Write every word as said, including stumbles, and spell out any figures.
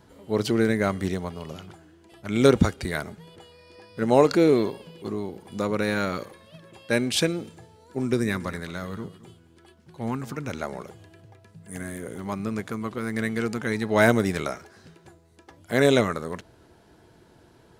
കുറച്ചുകൂടി ഇതിന് ഗാംഭീര്യം വന്നുള്ളതാണ്. നല്ലൊരു ഭക്തിഗാനം. പിന്നെ മോൾക്ക് ഒരു എന്താ പറയുക ടെൻഷൻ ഉണ്ടെന്ന് ഞാൻ പറയുന്നില്ല, ഒരു കോൺഫിഡൻ്റ് അല്ല മോള്. ഇങ്ങനെ വന്ന് നിൽക്കുമ്പോൾ എങ്ങനെയെങ്കിലും ഒന്ന് കഴിഞ്ഞ് പോയാൽ മതി എന്നുള്ളതാണ്. അങ്ങനെയല്ല വേണ്ടത്.